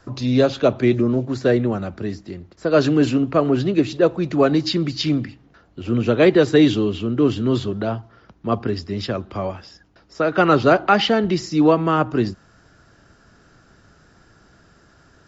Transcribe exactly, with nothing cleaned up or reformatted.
kuti yasvika pedo nokusainiwa napresident. Saka zvimwe zvinhu pamwe zvinenge zvichida kuitwa nechimbi chimbi. Zvinhu zvakaita saizvozvo ndo zvinozoda ma-presidential powers. Saka kana ashandisiwa ma-president